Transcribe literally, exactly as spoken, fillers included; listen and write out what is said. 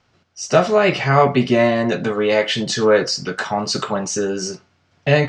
Stuff like how it began, the reaction to it, the consequences, and